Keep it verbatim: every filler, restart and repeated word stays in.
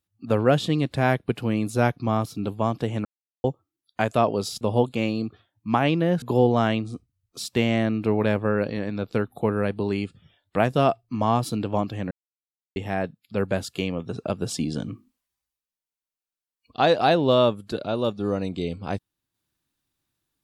The rushing attack between Zach Moss and Devontae Henry, I thought was the whole game, minus goal line stand or whatever in the third quarter, I believe. But I thought Moss and Devontae Henry had their best game of the of the season. I, I loved I loved the running game. I